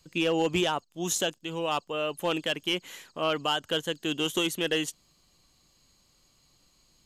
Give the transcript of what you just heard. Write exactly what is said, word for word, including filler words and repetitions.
की है वो भी आप पूछ सकते हो, आप फ़ोन करके और बात कर सकते हो दोस्तों। इसमें रजिस्टर